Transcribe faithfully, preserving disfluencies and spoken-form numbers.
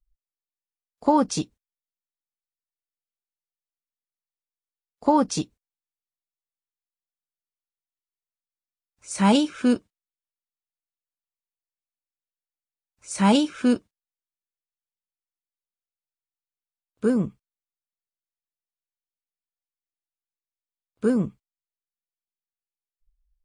高知。高知。財布。財布。文。文。